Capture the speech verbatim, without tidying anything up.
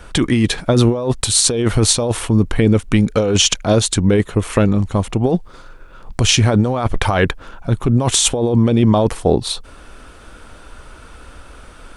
to eat as well to save herself from the pain of being urged as to make her friend uncomfortable, but she had no appetite and could not swallow many mouthfuls.